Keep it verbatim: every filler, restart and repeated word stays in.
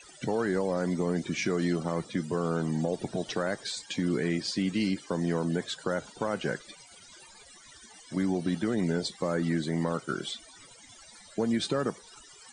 tutorial, I'm going to show you how to burn multiple tracks to a C D from your Mixcraft project. We will be doing this by using markers. When you start a